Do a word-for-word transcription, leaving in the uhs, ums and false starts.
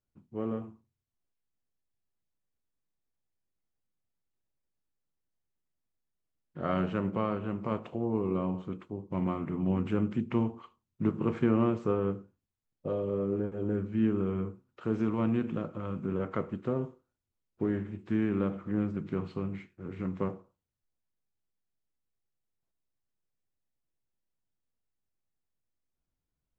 Voilà. Ah, j'aime pas, j'aime pas trop, là où se trouve pas mal de monde. J'aime plutôt, de préférence, euh, euh, les, les villes euh, très éloignées de la, euh, de la capitale pour éviter l'affluence de personnes. J- euh, J'aime pas.